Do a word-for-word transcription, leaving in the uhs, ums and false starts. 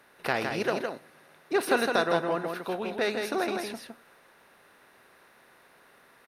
caíram e o solitário Abono ficou em pé em silêncio.